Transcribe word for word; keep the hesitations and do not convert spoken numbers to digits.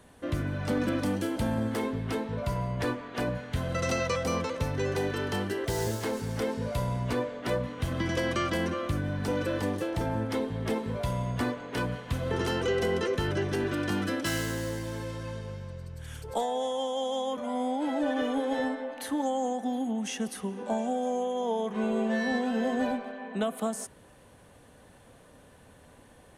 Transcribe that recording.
تو آروم نفس